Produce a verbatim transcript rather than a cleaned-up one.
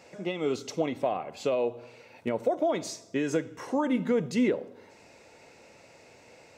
game it was twenty-five. So, you know, four points is a pretty good deal.